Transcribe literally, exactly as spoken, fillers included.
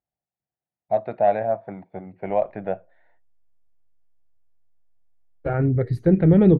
حطت عليها في ال... في, ال... في الوقت ده. عن باكستان تماما.